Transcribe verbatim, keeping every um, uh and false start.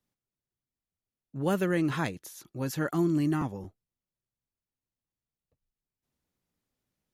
Wuthering Heights was her only novel.